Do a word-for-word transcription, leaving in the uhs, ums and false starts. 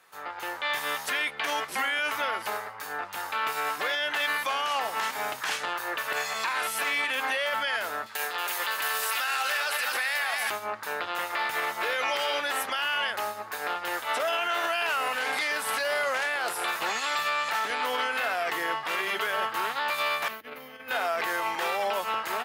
Take no prisoners when they fall. I see the dead man smile as they pass. They're only smiling, turn around against their ass. You know you like it, baby. You know you like it more.